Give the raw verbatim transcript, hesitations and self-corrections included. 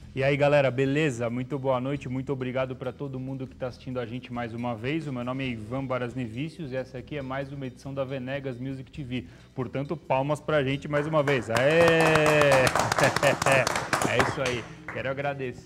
E aí galera, beleza? Muito boa noite, muito obrigado para todo mundo que está assistindo a gente mais uma vez. O meu nome é Ivan Barasnevicius e essa aqui é mais uma edição da Venegas Music T V. Portanto, palmas para a gente mais uma vez. Aê! É isso aí. Quero agradecer